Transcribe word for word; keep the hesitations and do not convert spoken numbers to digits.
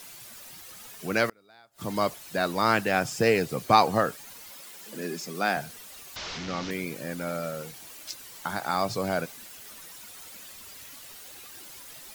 whenever the laugh come up, that line that I say is about her. And it's a laugh. You know what I mean? And uh, I, I also had a